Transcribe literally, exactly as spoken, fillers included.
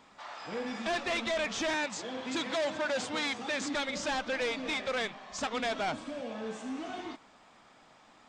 And they get a chance to go for the sweep this coming Saturday dito rin sa Cuneta.